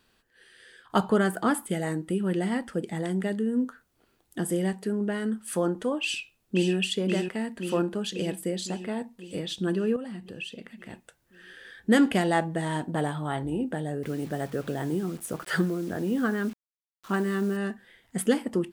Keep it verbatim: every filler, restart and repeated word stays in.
akkor az azt jelenti, hogy lehet, hogy elengedünk az életünkben fontos minőségeket, fontos érzéseket, és nagyon jó lehetőségeket. Nem kell ebbe belehalni, beleőrülni, beledögleni, ahogy szoktam mondani, hanem, hanem ezt lehet úgy